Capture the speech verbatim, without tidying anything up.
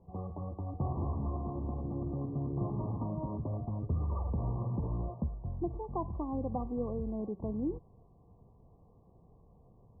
Mungkinkah saya about V O A ในดิฉันนี้